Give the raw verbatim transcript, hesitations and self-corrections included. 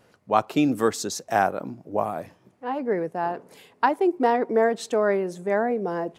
Joaquin versus Adam. Why? I agree with that. I think Mar- Marriage Story is very much